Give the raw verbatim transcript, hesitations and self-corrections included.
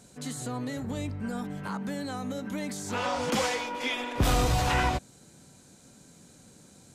Just saw me wink, no, I've been on the brink, so I'm waking up.